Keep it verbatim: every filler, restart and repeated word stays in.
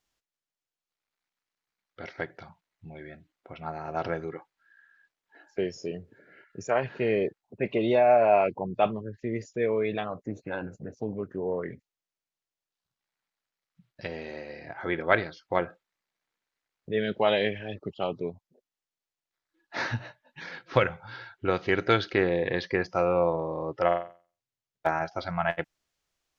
Perfecto, muy bien. Pues nada, a darle duro. Sí, sí. Y sabes que te quería contar, no sé si viste hoy la noticia de, de fútbol que hubo hoy. Eh, ha habido varias, ¿cuál? Dime cuál has escuchado tú. Bueno, lo cierto es que es que he estado tra- esta semana